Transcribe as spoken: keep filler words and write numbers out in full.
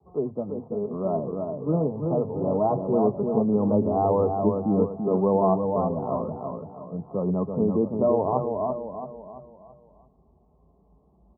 He's done this. Right, right. Really incredible. Yeah, last year was the Kenny Omega Hour, this year it's the Will Ospreay Hour. And so, you know, Kenny did tell us